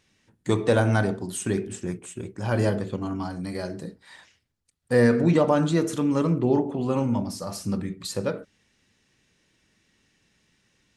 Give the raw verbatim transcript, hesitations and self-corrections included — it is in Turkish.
Gökdelenler yapıldı sürekli sürekli sürekli. Her yer betonarme haline geldi. Ee, bu yabancı yatırımların doğru kullanılmaması aslında büyük bir sebep.